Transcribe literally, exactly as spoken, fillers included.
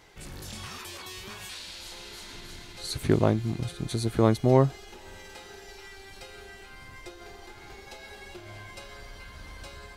Just a few lines, just a few lines more.